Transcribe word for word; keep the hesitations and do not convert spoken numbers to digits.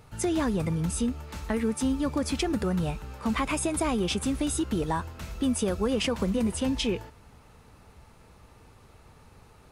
最耀眼的明星。而如今又过去这么多年，恐怕他现在也是今非昔比了，并且我也受魂殿的牵制。